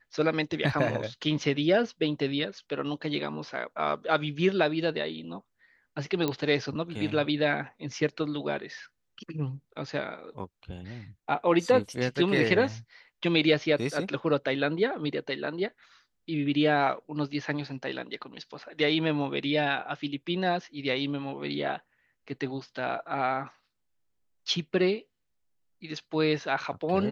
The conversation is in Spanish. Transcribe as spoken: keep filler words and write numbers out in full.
Solamente viajamos quince días, veinte días, pero nunca llegamos a, a- a vivir la vida de ahí, ¿no? Así que me gustaría eso, ¿no? Vivir la Ok, vida en ciertos lugares. O sea, ok. a- ahorita, Sí, si, si fíjate tú me que... dijeras, yo me iría así, a, Sí, a- sí. te lo juro, a Tailandia, me iría a Tailandia y viviría unos diez años en Tailandia con mi esposa. De ahí me movería a Filipinas y de ahí me movería, ¿qué te gusta? A Chipre y después a Ok. Japón